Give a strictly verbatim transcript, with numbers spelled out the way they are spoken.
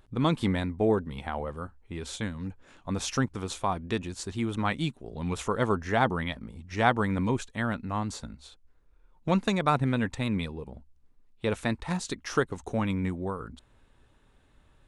The monkey man bored me, however. He assumed, on the strength of his five digits, that he was my equal and was forever jabbering at me, jabbering the most errant nonsense. One thing about him entertained me a little. He had a fantastic trick of coining new words.